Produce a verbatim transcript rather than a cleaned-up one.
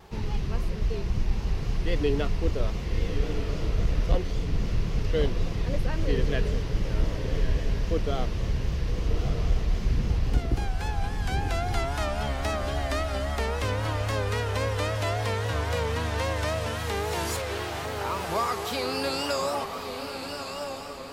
Was im Geht? Geht nicht, nach Butter. Sonst schön. Alles andere? Viele Plätze. Ja. Butter. I'm walking alone.